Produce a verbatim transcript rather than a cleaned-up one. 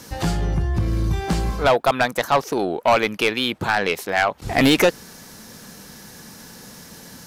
เรากำลังจะเข้าสู่ Orangery Palace แล้วอันนี้ก็